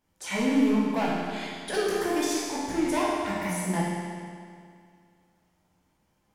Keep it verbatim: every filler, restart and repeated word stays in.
자유이용권 쫀득하게 씹고 풀자 바카스맛.